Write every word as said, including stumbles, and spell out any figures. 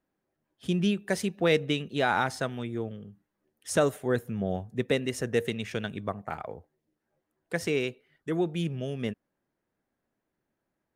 hindi kasi pwedeng iaasa mo yung self-worth mo depende sa definition ng ibang tao. Kasi there will be moments